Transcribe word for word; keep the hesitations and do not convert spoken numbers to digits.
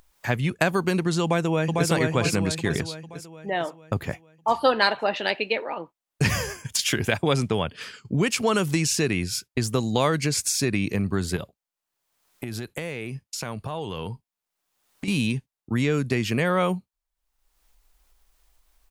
Have you ever been to Brazil, by the way? Oh, by That's the not way, your question. I'm just curious. No. Okay. Also, not a question I could get wrong. It's true. That wasn't the one. Which one of these cities is the largest city in Brazil? Is it A, Sao Paulo, B, Rio de Janeiro,